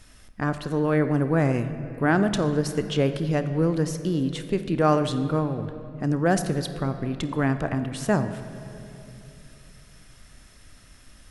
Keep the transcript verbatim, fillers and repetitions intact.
After the lawyer went away, Grandma told us that Jakey had willed us each fifty dollars in gold and the rest of his property to Grandpa and herself.